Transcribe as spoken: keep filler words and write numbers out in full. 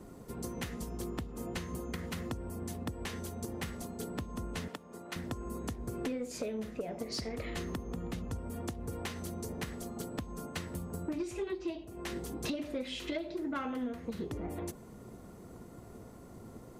Do the same with the other side. We're just gonna tape, tape this straight to the bottom of the heat bed.